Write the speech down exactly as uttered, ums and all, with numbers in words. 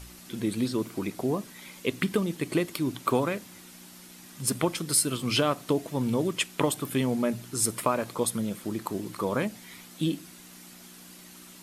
да излиза от фоликула, епителните клетки отгоре започват да се размножават толкова много, че просто в един момент затварят космения фоликул отгоре и